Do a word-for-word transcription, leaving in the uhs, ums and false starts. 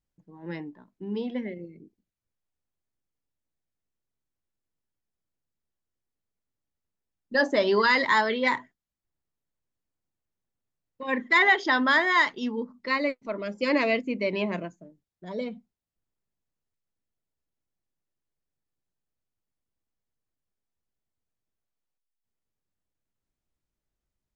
en su momento. Miles de... No sé, igual habría... Cortá la llamada y buscá la información a ver si tenías razón. ¿Dale?